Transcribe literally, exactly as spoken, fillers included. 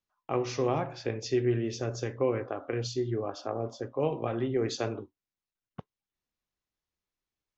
Auzoak sentsibilizatzeko eta presioa zabaltzeko balio izan du.